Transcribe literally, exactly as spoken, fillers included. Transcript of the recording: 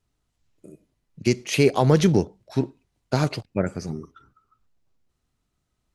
Get- Şey amacı bu. Kur- daha çok para kazanmak.